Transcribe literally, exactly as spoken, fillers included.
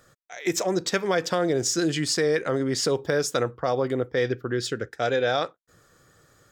it's on the tip of my tongue, and as soon as you say it, I'm going to be so pissed that I'm probably going to pay the producer to cut it out.